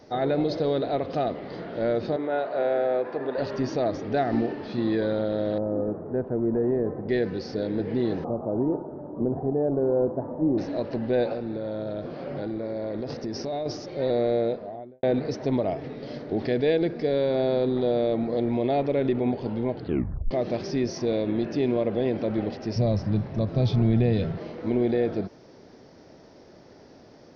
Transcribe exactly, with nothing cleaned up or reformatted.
على مستوى الأرقام فما طب الاختصاص دعمه في ثلاثة ولايات قابس مدنين تطاوين من خلال تحفيز أطباء الاختصاص على الاستمرار، وكذلك المناظرة اللي بموقع تخصيص مئتين وأربعين طبيب اختصاص ل ثلاثة عشر ولاية من ولايات